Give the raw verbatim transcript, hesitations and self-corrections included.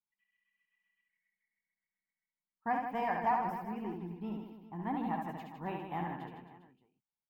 Right there, that was really unique, and then he had such great energy.